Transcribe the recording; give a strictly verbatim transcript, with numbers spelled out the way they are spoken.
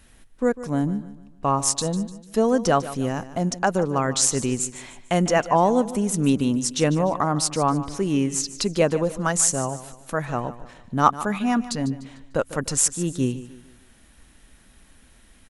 Brooklyn, Boston, Philadelphia, and other large cities, and at all of these meetings General Armstrong pleased, together with myself, for help, not for Hampton, but for Tuskegee.